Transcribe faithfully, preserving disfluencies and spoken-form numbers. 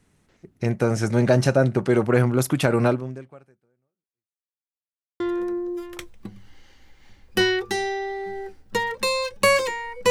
Entonces no engancha tanto, pero por ejemplo escuchar un álbum del cuarteto.